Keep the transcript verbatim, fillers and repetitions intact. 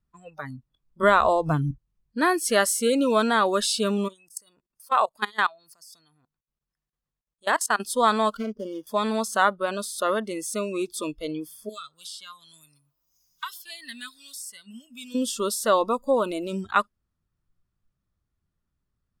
ahoban bra ọba no nansi asie ni wɔn a wɔhyiam no nsɛm fa ɔkwan a wɔmfa so no ho ya santo a na ɔka mpanyimfo no saa abra no sɔre de nsɛm wei to mpanyimfo a wɔhyia hɔ no ni afei na mehunu sɛ mu binom suro sɛ ɔbɛkɔ wɔ n'anim